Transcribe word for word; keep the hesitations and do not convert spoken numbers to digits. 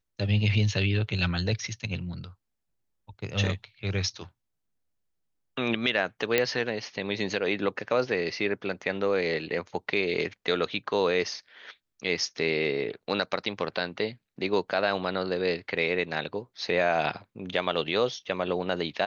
también es bien sabido que la maldad existe en el mundo. ¿O qué, Sí. o qué crees tú? Mm, Mira, te voy a ser este muy sincero, y lo que acabas de decir planteando el enfoque teológico es este una parte importante. Digo, cada humano debe creer en algo, sea llámalo Dios, llámalo una deidad,